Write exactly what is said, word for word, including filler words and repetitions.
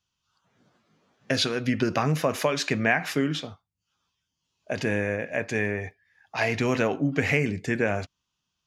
Altså, at vi er blevet bange for, at folk skal mærke følelser. At, øh, at øh, ej, det var da ubehageligt, det der.